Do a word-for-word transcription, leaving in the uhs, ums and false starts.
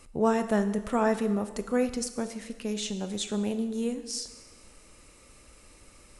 Why then deprive him of the greatest gratification of his remaining years?